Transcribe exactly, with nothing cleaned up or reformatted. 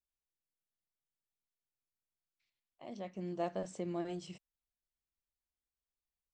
É, já que não dá pra ser mãe de